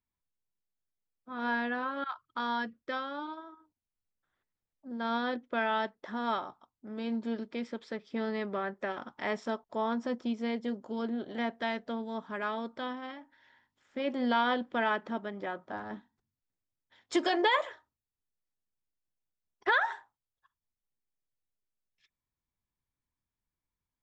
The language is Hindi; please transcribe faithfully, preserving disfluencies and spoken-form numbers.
हरा आटा लाल पराठा मिलजुल के सब सखियों ने बांटा। ऐसा कौन सा चीज है जो गोल रहता है तो वो हरा होता है, फिर लाल पराठा बन जाता है? चुकंदर। हाँ।